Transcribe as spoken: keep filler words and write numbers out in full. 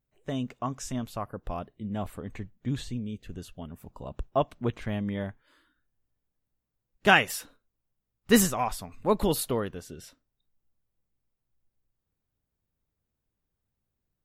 thank Unc Sam Soccer Pod enough for introducing me to this wonderful club. Up with Tranmere. Guys, this is awesome. What a cool story this is.